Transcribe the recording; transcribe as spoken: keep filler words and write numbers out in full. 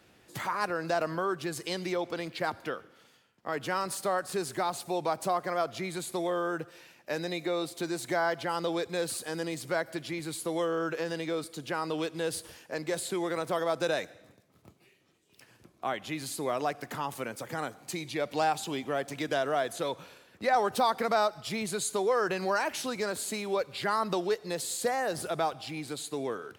pattern that emerges in the opening chapter. All right, John starts his gospel by talking about Jesus the Word, and then he goes to this guy, John the Witness, and then he's back to Jesus the Word, and then he goes to John the Witness, and guess who we're going to talk about today? All right, Jesus the Word. I like the confidence. I kind of teed you up last week, right, to get that right. So, yeah, we're talking about Jesus the Word, and we're actually going to see what John the Witness says about Jesus the Word.